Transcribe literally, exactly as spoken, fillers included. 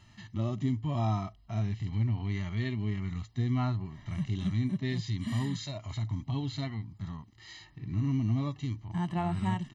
le ha dado tiempo a, a decir, bueno, voy a ver, voy a ver los temas voy, tranquilamente, sin pausa, o sea, con pausa, con, pero no, no, no me ha dado tiempo. A trabajar.